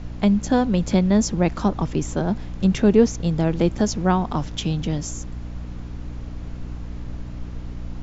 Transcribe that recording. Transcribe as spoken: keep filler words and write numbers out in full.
Enter Maintenance Record Officer, introduced in the latest round of changes.